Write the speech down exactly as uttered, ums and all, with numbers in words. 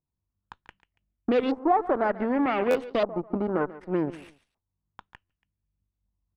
Mary Slessor na the woman wey stop the killing of twins.